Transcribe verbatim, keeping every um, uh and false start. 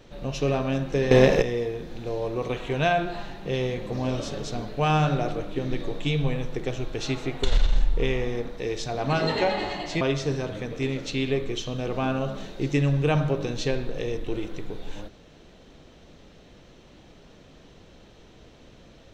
No solamente eh, lo, lo regional, eh, como es San Juan, la región de Coquimbo y en este caso específico eh, eh, Salamanca, sino países de Argentina y Chile que son hermanos y tienen un gran potencial eh, turístico.